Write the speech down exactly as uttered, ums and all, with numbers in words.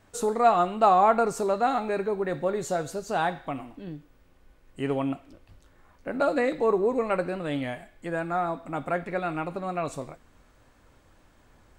சொல்கிற அந்த ஆர்டர்ஸில் தான் அங்கே இருக்கக்கூடிய போலீஸ் ஆஃபீஸர்ஸ் ஆக்ட் பண்ணணும். இது ஒன்று. ரெண்டாவது, இப்போ ஒரு ஊர்வலம் நடக்குதுன்னு வைங்க, இதை நான் நான் ப்ராக்டிக்கலாக நடத்தணும்னு நான் சொல்கிறேன்.